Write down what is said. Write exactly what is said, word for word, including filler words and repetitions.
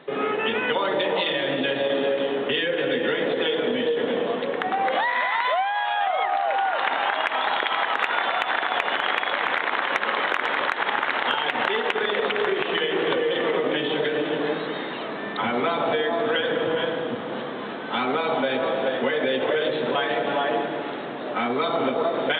is going to end here in the great state of Michigan. I deeply appreciate the people of Michigan. I love their grit. I love the way they face life. I love the